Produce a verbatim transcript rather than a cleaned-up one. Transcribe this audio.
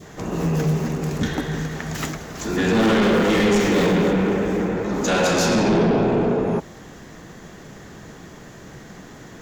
대선을 기획했을 때 각자 자신으로